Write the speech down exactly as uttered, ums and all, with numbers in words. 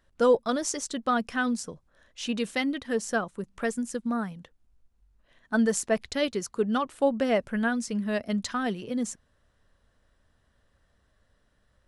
Though unassisted by counsel, she defended herself with presence of mind, and the spectators could not forbear pronouncing her entirely innocent.